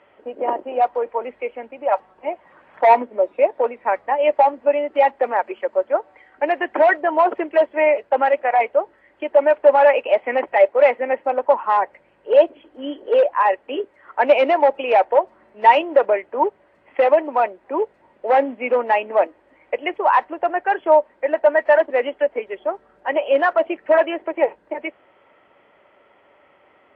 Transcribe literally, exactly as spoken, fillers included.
ત્યાંથી યા કોઈ પોલીસ સ્ટેશનથી બી આપણને ફોર્મ્સ મળશે પોલીસ હાટના, એ ફોર્મ્સ ભરીને ત્યાં જ તમે આપી શકો છો. અને the third the most simplest way તમારે કરાય તો કે તમે તમારા એક એસએમએસ ટાઈપ કરો, એસએમએસમાં લખો હાર્ટ એચ ઈ એ આર ટી અને એને મોકલી આપો nine double two seven one two one zero nine one. એટલે શું આટલું તમે કરશો એટલે તમે તરત રજીસ્ટર થઈ જશો અને એના પછી થોડા દિવસ પછી